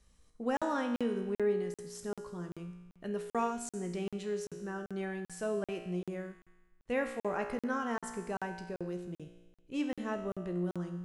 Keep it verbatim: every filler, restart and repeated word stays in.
Well I knew the weariness of snow climbing, and the frosts and the dangers of mountaineering so late in the year. Therefore I could not ask a guide to go with me, even had one been willing.